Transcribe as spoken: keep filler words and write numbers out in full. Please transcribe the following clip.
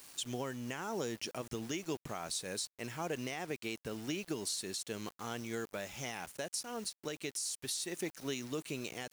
more knowledge of the legal process and how to navigate the legal system on your behalf. That sounds like it's specifically looking at